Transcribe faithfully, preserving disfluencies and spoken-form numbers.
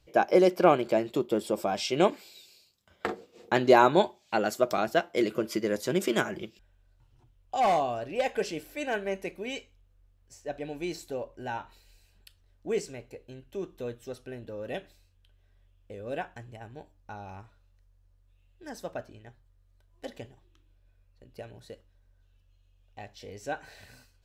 elettronica in tutto il suo fascino. Andiamo alla svapata e le considerazioni finali. Oh, rieccoci finalmente qui. Abbiamo visto la Wismec in tutto il suo splendore e ora andiamo a una svapatina. Perché no? Sentiamo se è accesa.